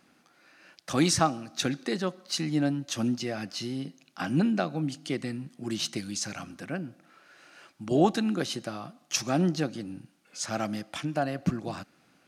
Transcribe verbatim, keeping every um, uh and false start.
더 이상 절대적 진리는 존재하지 않는다고 믿게 된 우리 시대의 사람들은 모든 것이 다 주관적인 사람의 판단에 불과하다.